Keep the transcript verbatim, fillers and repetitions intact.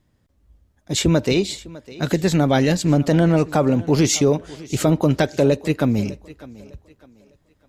Així mateix, aquestes navalles mantenen el cable en posició i fan contacte elèctric amb ell.